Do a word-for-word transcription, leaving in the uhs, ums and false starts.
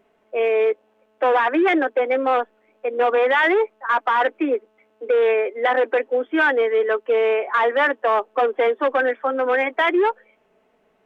Eh, todavía no tenemos eh, novedades a partir de las repercusiones de lo que Alberto consensuó con el Fondo Monetario.